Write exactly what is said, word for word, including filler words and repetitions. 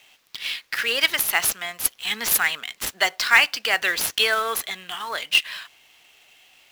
Creative assessments and assignments that tie together skills and knowledge